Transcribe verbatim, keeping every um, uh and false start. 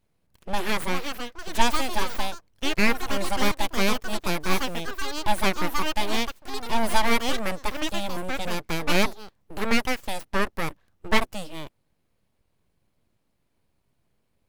لہٰذا جیسے جیسے آپ انضباط کائنات کی تعداد میں اضافہ کرتے ہیں، انضباطی منطق کی ممکنہ تعداد دھماکہ خیز طور پر بڑھتی ہے۔